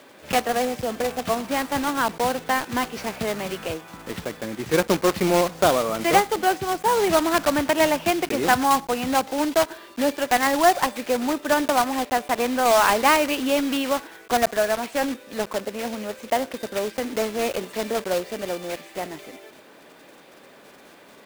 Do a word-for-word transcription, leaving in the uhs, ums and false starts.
que a través de su empresa Confianza nos aporta maquillaje de Mary Kay. Exactamente, y será hasta un próximo sábado, Anto. Será hasta un próximo sábado y vamos a comentarle a la gente que ¿Sí? estamos poniendo a punto nuestro canal web, así que muy pronto vamos a estar saliendo al aire y en vivo con la programación, los contenidos universitarios que se producen desde el Centro de Producción de la Universidad Nacional.